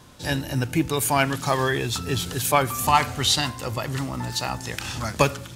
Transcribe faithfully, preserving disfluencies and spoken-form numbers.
And, and the people that find recovery is, is, is five percent of everyone that's out there. Right. But